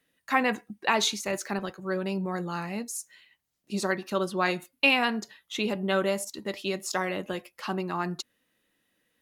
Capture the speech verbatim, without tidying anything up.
kind of, as she says, kind of like ruining more lives. He's already killed his wife, and she had noticed that he had started like coming on to